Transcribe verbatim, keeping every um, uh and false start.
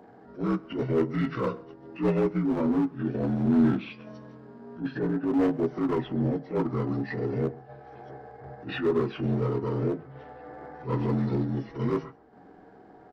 اتحادی کرد. اتحادی برای بیقانونی نیست. دوستانی که من با خیلی از شما کار کردیم سالها، بسیار از شما برادرها در زمینه‌های مختلف